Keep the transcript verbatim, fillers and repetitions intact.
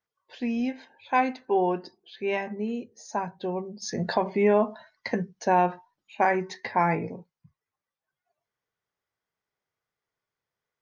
Prif rhaid bod rhieni Sadwrn sy'n cofio cyntaf rhaid cael.